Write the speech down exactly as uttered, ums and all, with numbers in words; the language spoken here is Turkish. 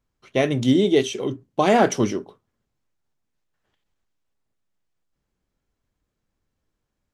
Yani giyi geç. o Bayağı çocuk.